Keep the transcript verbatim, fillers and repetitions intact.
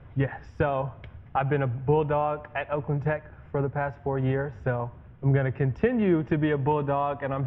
Yes, so I've been a Bulldog at Oakland Tech for the past four years, so I'm going to continue to be a Bulldog, and I'm